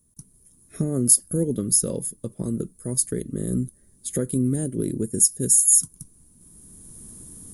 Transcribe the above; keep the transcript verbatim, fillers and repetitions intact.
Hans hurled himself upon the prostrate man, striking madly with his fists.